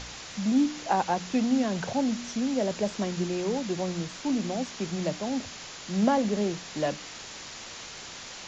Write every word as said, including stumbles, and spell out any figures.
Blick a, a tenu un grand meeting à la place Mendeleo devant une foule immense qui est venue l'attendre, malgré la